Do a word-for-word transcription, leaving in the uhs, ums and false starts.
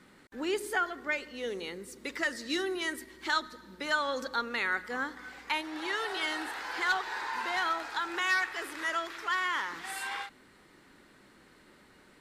We celebrate unions because unions helped build America, and unions helped build America's middle class.